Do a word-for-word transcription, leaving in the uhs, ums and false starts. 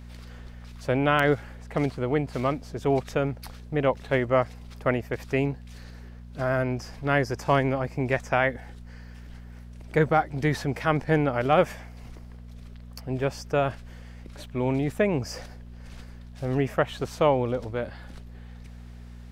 So now it's coming to the winter months, it's autumn, mid-October twenty fifteen, and now's the time that I can get out, go back and do some camping that I love, and just uh, explore new things and refresh the soul a little bit.